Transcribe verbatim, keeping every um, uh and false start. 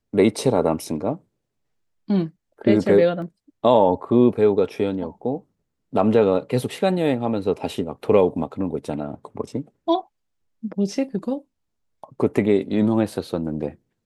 레이첼 아담스인가? 응. 그 레이첼 배우, 맥아담. 어, 그 배우가 어? 주연이었고, 남자가 계속 시간 여행하면서 다시 막 돌아오고 막 그런 거 있잖아. 그 뭐지? 어? 뭐지, 그거? 그거 되게 유명했었었는데.